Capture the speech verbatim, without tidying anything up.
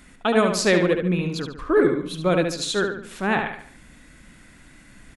I don't say what it means or proves, but it's a certain fact.